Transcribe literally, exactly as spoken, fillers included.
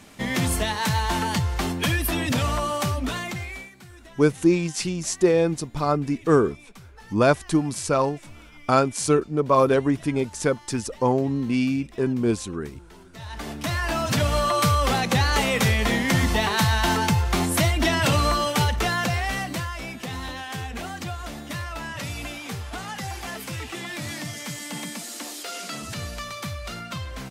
With these he stands upon the earth, left to himself, uncertain about everything except his own need and misery.